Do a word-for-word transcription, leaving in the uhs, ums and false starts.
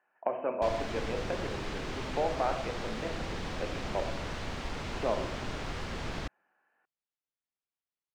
og som ofte bliver mere tredimensionelle. Du får faktisk en fornemmelse af din krop, som